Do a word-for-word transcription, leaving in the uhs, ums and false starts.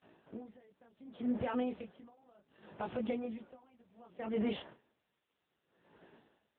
Donc c'est un film qui nous permet effectivement euh, parfois de gagner du temps et de pouvoir faire des échanges.